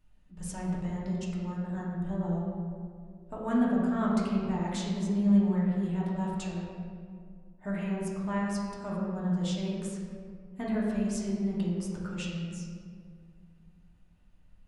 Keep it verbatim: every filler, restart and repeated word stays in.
beside the bandaged one on the pillow. But when the Vicomte came back, she was kneeling where he had left her, her hands clasped over one of the shakes, and her face hidden against the cushions.